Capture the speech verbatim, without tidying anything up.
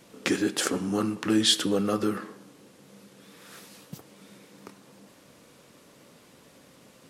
get it from one place to another.